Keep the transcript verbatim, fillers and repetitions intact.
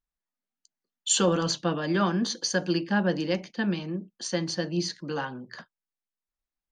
Sobre els pavellons s'aplicava directament sense disc blanc.